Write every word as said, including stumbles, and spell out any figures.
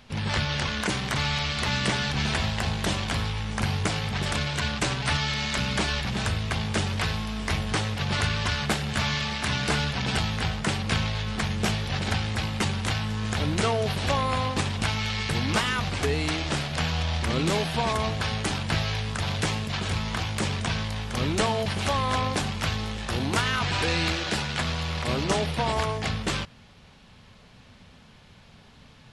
No fun, my babe. No fun. No fun, my babe. No fun.